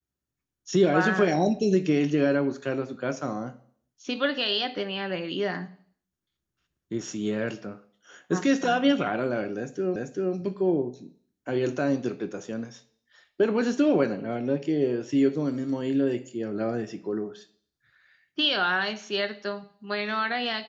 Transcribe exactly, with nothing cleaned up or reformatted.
Sí, va, eso fue Guau. antes de que él llegara a buscarla a su casa, va. Sí, porque ella tenía la herida. Es cierto. Es que estaba Ajá. bien rara, la verdad. Estuvo, estuvo un poco abierta a interpretaciones. Pero pues estuvo buena, la verdad que siguió con el mismo hilo de que hablaba de psicólogos. Sí, va, es cierto. Bueno, ahora ya